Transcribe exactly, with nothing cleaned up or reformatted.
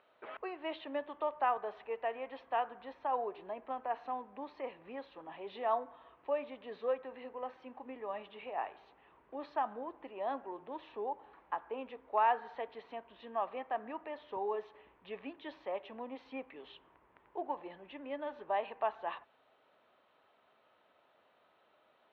O investimento total da Secretaria de Estado de Saúde na implantação do serviço na região foi de dezoito vírgula cinco milhões de reais. O SAMU Triângulo do Sul atende quase setecentos e noventa mil pessoas de vinte e sete municípios. O governo de Minas vai repassar